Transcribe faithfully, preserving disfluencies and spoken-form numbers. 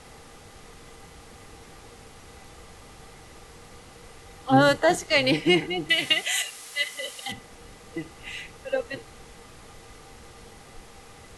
ああ、確かに。黒部